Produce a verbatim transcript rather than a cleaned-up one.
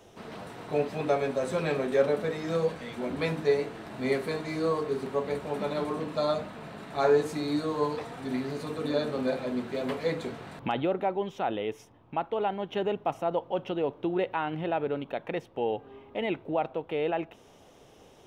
Con fundamentación en lo ya referido, e igualmente me he defendido de su propia espontánea voluntad, ha decidido dirigirse a sus autoridades donde admitían los hechos. Mayorga González mató la noche del pasado ocho de octubre a Ángela Verónica Crespo en el cuarto que él alquiló.